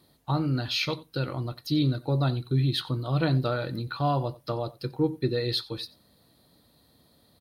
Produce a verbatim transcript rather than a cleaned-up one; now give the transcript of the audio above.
Anne Schotter on aktiivne kodanikuühiskonna arendaja ning haavatavate gruppide eestkost.